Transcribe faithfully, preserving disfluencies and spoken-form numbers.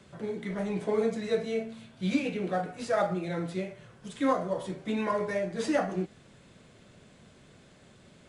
आपके पास इन्फॉर्मेशन चली जाती है ये एटीएम कार्ड इस आदमी के नाम से है, उसके बाद वो आपसे पिन मांगता है। जैसे आप